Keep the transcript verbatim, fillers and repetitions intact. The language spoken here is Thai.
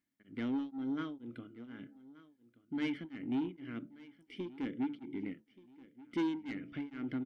เดี๋ยวเรามาเล่ากันก่อนว่าในขณะนี้นะครับที่เกิดวิกฤตอยู่เนี่ยจีนเนี่ยพยายามท